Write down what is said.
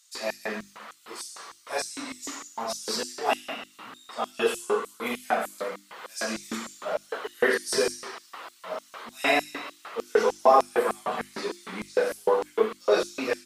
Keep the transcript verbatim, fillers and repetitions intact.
and it's S T Ds on a specific lane. It's not just for any kind of thing. S T Ds uh, very specific uh, land, but there's a lot of different opportunities that we use that for. Because we have